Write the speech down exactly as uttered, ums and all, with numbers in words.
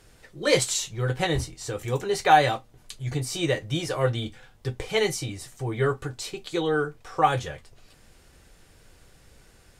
lists your dependencies. So if you open this guy up, you can see that these are the dependencies for your particular project.